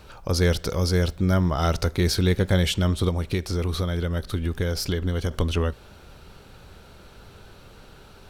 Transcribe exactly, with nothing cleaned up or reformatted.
azért, azért nem árt a készülékeken, és nem tudom, hogy kétezer-huszonegyre meg tudjuk ezt lépni, vagy hát pontosabban